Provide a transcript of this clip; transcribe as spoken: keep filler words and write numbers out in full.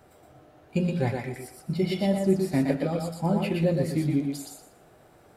In practice, just as with Santa Claus, all children receive gifts.